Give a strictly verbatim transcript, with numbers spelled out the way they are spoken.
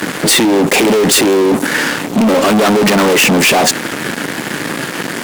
to cater to, you know, a younger generation of chefs.